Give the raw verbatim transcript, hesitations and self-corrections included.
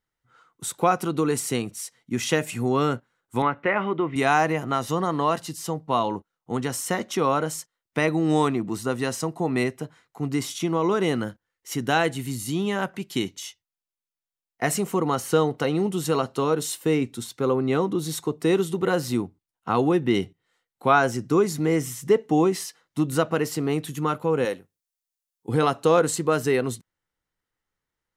Os quatro adolescentes e o chefe Juan vão até a rodoviária na zona norte de São Paulo, onde às sete horas pegam um ônibus da Aviação Cometa com destino a Lorena, cidade vizinha a Piquete. Essa informação está em um dos relatórios feitos pela União dos Escoteiros do Brasil, a U E B, quase dois meses depois do desaparecimento de Marco Aurélio. O relatório se baseia nos